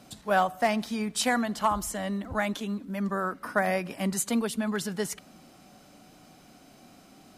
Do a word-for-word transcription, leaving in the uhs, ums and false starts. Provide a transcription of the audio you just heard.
Well, thank you, Chairman Thompson, Ranking Member Craig, and distinguished members of this